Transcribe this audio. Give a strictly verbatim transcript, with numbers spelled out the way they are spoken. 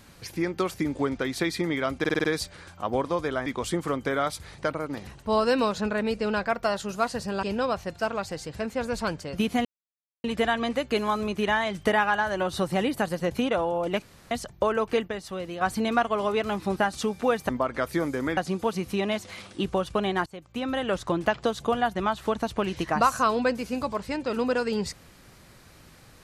trescientos cincuenta y seis inmigrantes a bordo de la Médicos Sin Fronteras. Podemos remite una carta de sus bases en la que no va a aceptar las exigencias de Sánchez. Dicen literalmente que no admitirá el trágala de los socialistas, es decir, o elecciones o lo que el P S O E diga. Sin embargo, el Gobierno enfunza supuesta embarcación de las imposiciones y posponen a septiembre los contactos con las demás fuerzas políticas. Baja un veinticinco por ciento el número de inscritos